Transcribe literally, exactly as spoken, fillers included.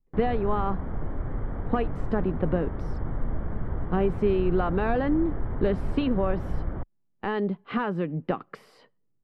There you are. White studied the boats. I see La Merlin, Le Seahorse, and Hazard ducks.